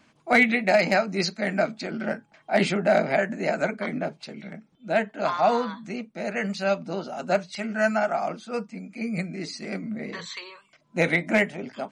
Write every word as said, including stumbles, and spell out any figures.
Why did I have this kind of children? I should have had the other kind of children. That uh, how the parents of those other children are also thinking in the same way. The same. The regret will come.